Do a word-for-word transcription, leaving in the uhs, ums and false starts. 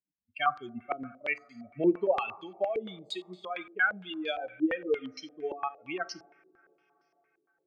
cercato di fare un pressing molto alto, poi in seguito ai cambi eh, Biello è riuscito a riaccettare